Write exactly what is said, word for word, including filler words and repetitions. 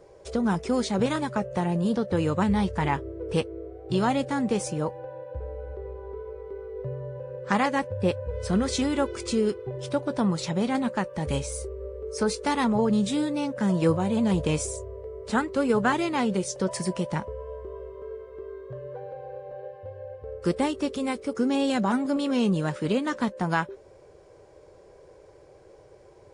人が今日喋らなかったら二度と呼ばないから、って言われたんですよ。腹立って、その収録中、一言も喋らなかったです。そしたらもうにじゅうねんかん呼ばれないです。ちゃんと呼ばれないですと続けた。具体的な曲名や番組名には触れなかったが、